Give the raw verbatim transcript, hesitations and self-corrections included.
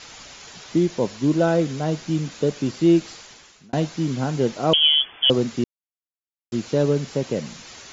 fifth of July nineteen thirty-six, nineteen hundred hours seventy-seven seconds.